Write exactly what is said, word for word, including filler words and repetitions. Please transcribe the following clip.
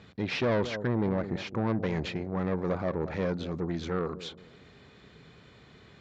A shell screaming like a storm banshee went over the huddled heads of the reserves.